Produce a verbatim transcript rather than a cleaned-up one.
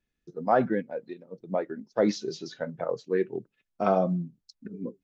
the migrant, you know, the migrant crisis is kind of how it's labeled. Um,